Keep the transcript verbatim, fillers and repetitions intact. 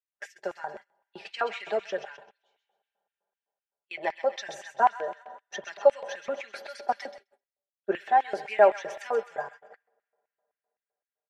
ekscytowany i chciał się dobrze bawić. Jednak podczas zabawy przypadkowo przewrócił stos patyków, który Franio zbierał przez cały poranek.